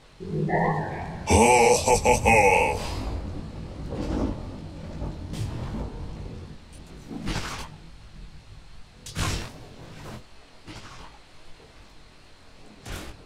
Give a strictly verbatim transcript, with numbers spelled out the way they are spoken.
Ha ha ha ha!